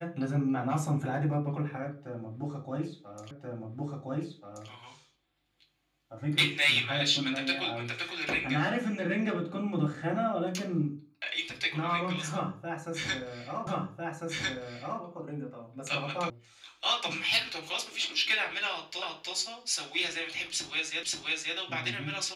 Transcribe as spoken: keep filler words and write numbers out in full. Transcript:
لازم انا اصلا في العادي بقى باكل حاجات مطبوخه كويس ف... مطبوخه كويس ف... اها. ففكره بيت ان ناي حاجه ماشي، ما تكون انت نيه بتاكل ما انت او بتاكل انا الرنجة. عارف ان الرنجه بتكون مدخنه ولكن انت بتاكل نوعا الرنجة اصلا؟ ما في احساس اه اه في احساس اه باكل رنجه طبعا بس طب ما بقطعها. اه طب حلو، طب خلاص مفيش مشكلة، اعملها على الط- على الطاسة، سويها زي ما تحب، سويها زيادة سويها زيادة، وبعدين اعملها